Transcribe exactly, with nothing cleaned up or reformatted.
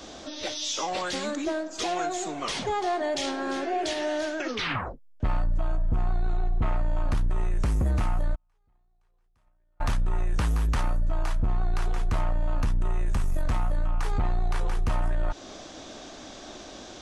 Showing you be doing too much.